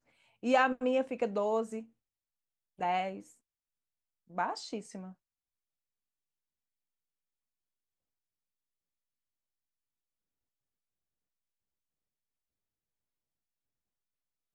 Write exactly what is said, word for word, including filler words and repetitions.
E a minha fica doze, dez, baixíssima.